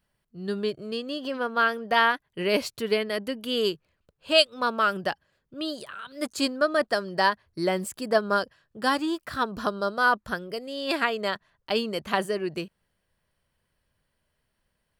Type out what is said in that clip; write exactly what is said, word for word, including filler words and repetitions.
ꯅꯨꯃꯤꯠ ꯅꯤꯅꯤꯒꯤ ꯃꯃꯥꯡꯗ ꯔꯦꯁꯇꯣꯔꯦꯟꯠ ꯑꯗꯨꯒꯤ ꯍꯦꯛ ꯃꯃꯥꯡꯗ ꯃꯤ ꯌꯥꯝꯅ ꯆꯤꯟꯕ ꯃꯇꯝꯗ ꯂꯟꯆꯀꯤꯗꯃꯛ ꯒꯥꯔꯤ ꯈꯥꯝꯐꯝ ꯑꯃ ꯐꯪꯒꯅꯤ ꯍꯥꯏꯅ ꯑꯩꯅ ꯊꯥꯖꯔꯨꯗꯦ꯫